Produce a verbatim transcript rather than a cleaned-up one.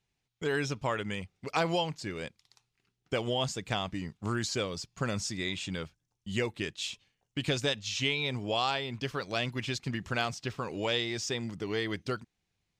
There is a part of me, I won't do it, that wants to copy Russo's pronunciation of Jokic, because that J and Y in different languages can be pronounced different ways. Same with the way with Dirk